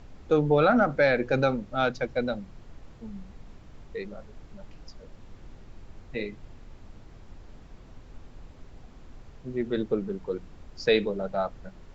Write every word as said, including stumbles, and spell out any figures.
तो बोला ना पैर, कदम, अच्छा कदम। हम्म, सही बात है। अच्छा, ठीक। जी बिल्कुल बिल्कुल, सही बोला था आपने।